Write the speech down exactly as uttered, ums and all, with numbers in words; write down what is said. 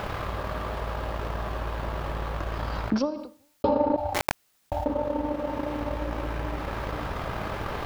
Джой,